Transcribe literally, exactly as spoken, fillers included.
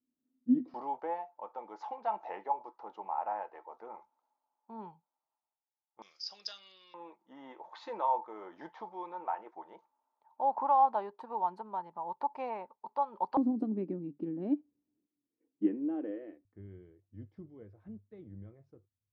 이 그룹의 어떤 그 성장 배경부터 좀 알아야 되거든. 응. 음, 성장이 혹시 너 그 유튜브는 많이 보니? 어, 그럼 나 유튜브 완전 많이 봐. 어떻게 어떤 어떤 성장 배경이 있길래? 옛날에 그 유튜브에서 한때 유명했었